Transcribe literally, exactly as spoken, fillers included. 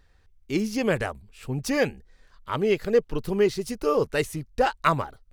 এই যে ম্যাডাম, শুনছেন? আমি এখানে প্রথমে এসেছি তো তাই সিটটা আমার।